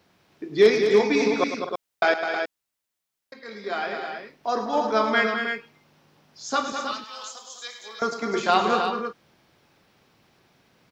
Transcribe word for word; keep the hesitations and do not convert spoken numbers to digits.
ये जो भी के लिए आए और वो गवर्नमेंट सब सब सब स्टेक होल्डर्स की मशावरत